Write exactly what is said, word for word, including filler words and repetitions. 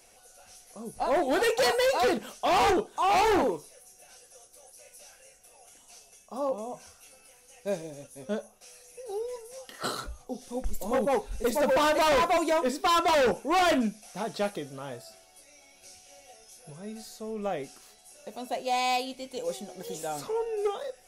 Oh, oh, oh, when they get oh, naked! Oh, oh, oh, oh. Oh, Pope, it's oh, Popo. It's, it's Popo. the five oh, yo. It's five oh, run! That jacket's nice. Why are you so like... Everyone's like, yeah, you did it. Or she's not looking down. So nice.